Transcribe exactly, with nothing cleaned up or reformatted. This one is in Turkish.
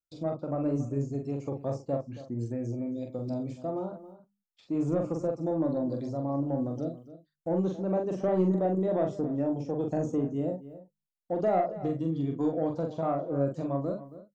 Çalışmak da bana izle izle diye çok baskı yapmıştı. İzle izlememi hep önermişti ama işte izleme fırsatım olmadı onda. Bir zamanım olmadı. Onun dışında ben de şu an yeni beğenmeye başladım ya Mushoku Tensei diye. O da dediğim gibi bu orta çağ e, temalı.